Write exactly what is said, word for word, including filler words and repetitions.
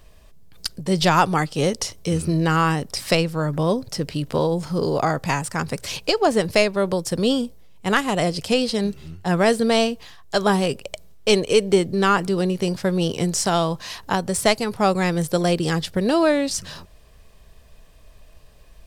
the job market is mm-hmm. not favorable to people who are past convicts. It wasn't favorable to me, and I had an education, mm-hmm. a resume, like, and it did not do anything for me. And so uh, the second program is the Lady Entrepreneurs.